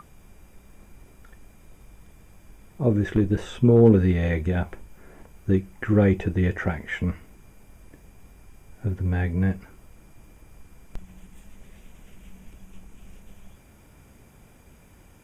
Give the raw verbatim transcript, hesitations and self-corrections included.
Obviously the smaller the air gap, the greater the attraction of the magnet.